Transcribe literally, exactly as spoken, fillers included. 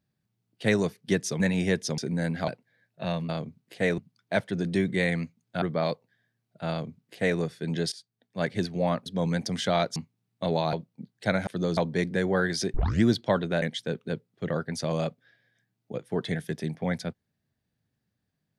Caleb gets him, then he hits him, and then how um, uh, Caleb after the Duke game uh, about uh, Caleb and just like his wants momentum shots a lot, kind of for those how big they were. Because he was part of that inch that that put Arkansas up, what, fourteen or fifteen points.